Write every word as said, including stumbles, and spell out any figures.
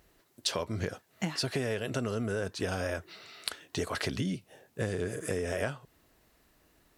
toppen her. Ja. Så kan jeg erindre noget med, at jeg er, det jeg godt kan lide, øh, at jeg er